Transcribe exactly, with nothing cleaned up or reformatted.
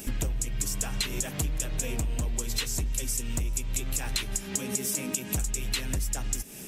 don't make it stop it. I keep that blade on my waist just in case a nigga get cocky. When his hand get cocked, they yelling stop it.